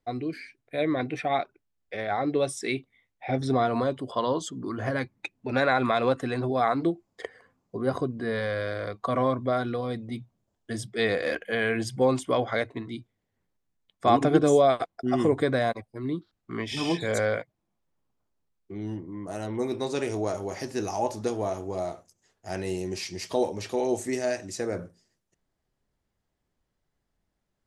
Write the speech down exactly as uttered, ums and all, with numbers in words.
ما عندوش فاهم، ما عندوش عقل. آه، عنده بس ايه، حفظ معلومات وخلاص، وبيقولها لك بناء على المعلومات اللي هو عنده، وبياخد آه، قرار بقى اللي هو يديك ريسبونس بقى وحاجات من دي. والله فأعتقد بص. هو آخره امم كده يعني، فاهمني؟ لا مش بص. آه، مم، انا من وجهة نظري هو هو حته العواطف ده هو هو يعني مش مش قوي مش قوي قوي فيها لسبب.